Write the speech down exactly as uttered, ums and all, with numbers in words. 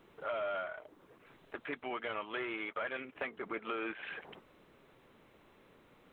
uh, that people were going to leave. I didn't think that we'd lose